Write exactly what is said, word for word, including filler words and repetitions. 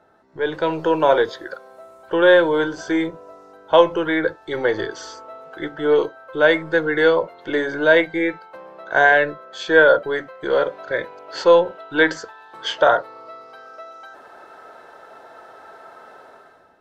Welcome to Knowledge Kid. Today we will see how to read images. If you like the video, please like it and share with your friends. So let's start.